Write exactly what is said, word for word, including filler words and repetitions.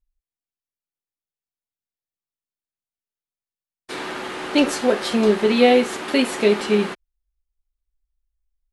Thanks for watching the videos. Please go to